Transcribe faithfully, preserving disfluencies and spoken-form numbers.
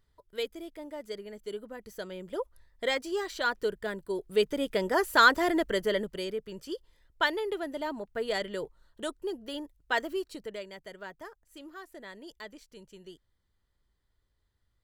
వ్యతిరేకంగా జరిగిన తిరుగుబాటు సమయంలో, రజియా షా తుర్కాన్కు వ్యతిరేకంగా సాధారణ ప్రజలను ప్రేరేపించి, పన్నెండు వందల ముప్పై ఆరులో రుక్నుద్దీన్ పదవీచ్యుతుడైన తర్వాత సింహాసనాన్ని అధిష్ఠించింది.